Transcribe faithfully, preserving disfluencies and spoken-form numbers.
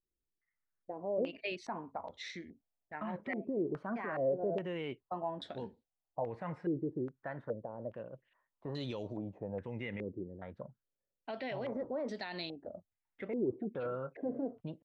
然后你可以上岛去，然后对对，我想起来了，对对对，观光船。哦哦，我上次就是单纯搭那个，就是游湖一圈的，中间也没有停的那一种。哦，对，我也是，我也是搭那一个。哎，我记得你